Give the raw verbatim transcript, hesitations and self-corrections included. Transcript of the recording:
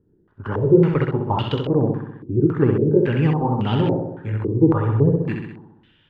ராகுன படத்தை பார்த்தப்பறம் இருட்டில் எங்கே தனியாக போனோம்னாலும் எனக்கு ரொம்ப பயமாக இருக்குது.